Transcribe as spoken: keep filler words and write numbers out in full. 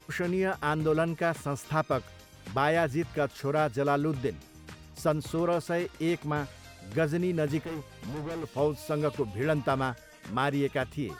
रोशनीय आन्दोलनका संस्थापक बायाजिदका छोरा जलालुद्दिन सन् सोह्र सय एकमा गजनी नजिकै मुगल फौजसँगको भिडन्तमा मारिएका थिए।